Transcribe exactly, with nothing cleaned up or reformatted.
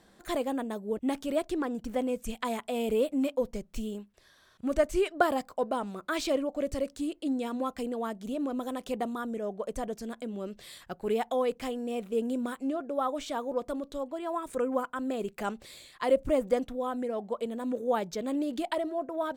karegana naguo na kiria kimanyitithanĩtie aya eri ni uteti. Muteti Barack Obama aciarirwo kuri tariki inya mwaka-ini wa ngiri ĩmwe magana kenda ma mĩrongo ĩtandatũ na ĩmwe, kuria oĩkaine thĩ ng'ima ni ũndũ wa gũcagũrwo ta mũtongoria wa bũrũri wa Amerika, arĩ president wa mĩrongo ĩna na mũgwanja na ningĩ arĩ mũndũ wa